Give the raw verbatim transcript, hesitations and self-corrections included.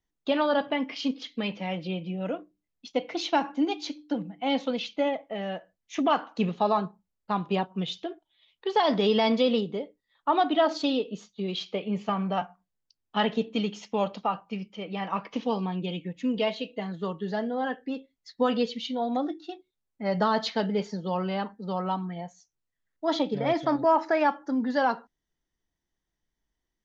Genel olarak ben kışın çıkmayı tercih ediyorum. İşte kış vaktinde çıktım. En son işte e, Şubat gibi falan kamp yapmıştım. Güzel de eğlenceliydi. Ama biraz şeyi istiyor işte insanda hareketlilik, sportif aktivite yani aktif olman gerekiyor. Çünkü gerçekten zor. Düzenli olarak bir spor geçmişin olmalı ki e, dağa çıkabilesin, zorlaya, zorlanmayasın. O şekilde. En Evet, son bu evet. hafta yaptığım güzel